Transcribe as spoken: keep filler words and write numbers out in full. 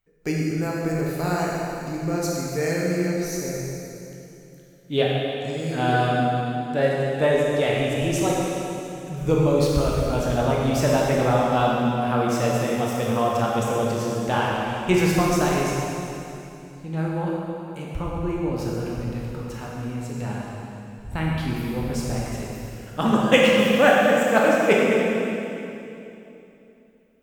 beaten up in a fight, you must be very upset. Yeah. Um, there's, there's, yeah, he's, he's like the most perfect person. Like you said that thing about um, how he says that it must have been hard to have Mister Rogers as a dad. His response to that is, you know what? It probably was a little bit difficult to have me as a dad. Thank you for your perspective. I'm like, this guy's being